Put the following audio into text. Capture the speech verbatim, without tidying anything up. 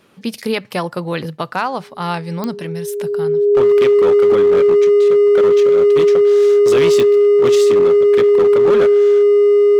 Пить крепкий алкоголь из бокалов, а вино, например, из стаканов. Ну, крепкий алкоголь, наверное, чуть, короче, отвечу. Зависит очень сильно от крепкого алкоголя.